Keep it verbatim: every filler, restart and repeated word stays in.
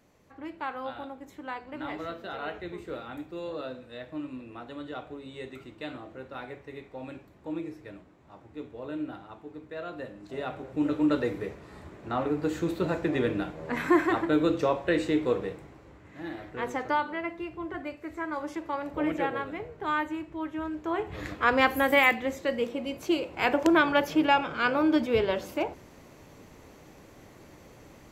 কারো কোনো কিছু লাগলে নাম্বার আছে। আর একটা বিষয়, আমি তো এখন মাঝে মাঝে আপুর ইয়ে দেখি, কেন আপনারা তো আগের থেকে কমেন্ট কমে গেছে কেন? আপুকে বলেন না, আপুকে প্যারা দেন যে আপু কোনটা কোনটা দেখবে, নাহলে কিন্তু সুস্থ থাকতে দিবেন না, আপনার জবটাই সে করবে। আচ্ছা, তো আপনারা কে কোনটা দেখতে চান অবশ্যই কমেন্ট করে জানাবেন। তো আজ এই পর্যন্তই, আমি আপনাদের অ্যাড্রেসটা দেখে দিচ্ছি। এতক্ষণ আমরা ছিলাম আনন্দ জুয়েলার্সে।